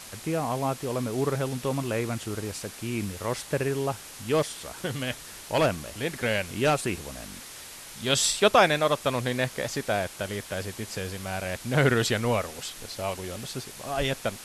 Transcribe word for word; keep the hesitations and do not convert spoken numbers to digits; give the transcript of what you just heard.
Äiti ja alati olemme urheilun tuoman leivän syrjässä kiinni rosterilla, jossa me olemme Lindgren ja Sihvonen. Jos jotain en odottanut, niin ehkä sitä, että liittäisit itseesi määreen nöyryys ja nuoruus, jossa alkujuonnossa ai että